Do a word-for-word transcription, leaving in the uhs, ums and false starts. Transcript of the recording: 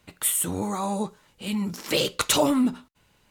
Exoro invictum.